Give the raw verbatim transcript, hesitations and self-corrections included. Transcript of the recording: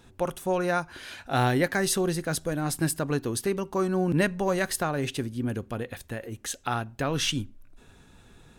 portfolia, jaká jsou rizika spojená s nestabilitou stablecoinů, nebo jak stále ještě vidíme dopady F T X a další.